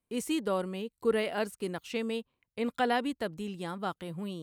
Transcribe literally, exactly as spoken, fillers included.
اسی دور میں کرۂ ارض کے نقشے میں انقلابی تبدیلیاں واقع ہوئیں ۔